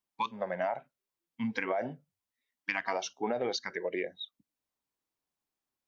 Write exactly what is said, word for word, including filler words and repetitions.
pot nomenar un treball per a cadascuna de les categories.